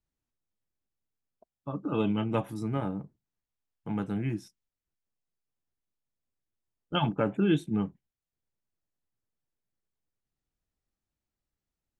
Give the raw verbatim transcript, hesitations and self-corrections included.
Ah, tá bem, mas não dá para fazer nada. Não metam isso. É um bocado triste, não?